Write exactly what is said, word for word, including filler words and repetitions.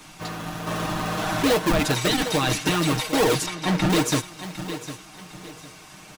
The operator then applies downward force and commits a